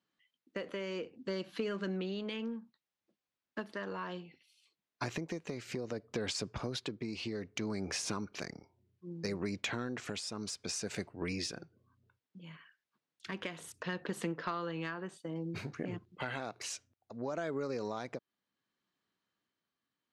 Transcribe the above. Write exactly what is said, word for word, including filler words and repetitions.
that they they feel the meaning of their life? I think that they feel like they're supposed to be here doing something. Mm. They returned for some specific reason. Yeah. I guess purpose and calling are the same. Yeah. Perhaps. What I really like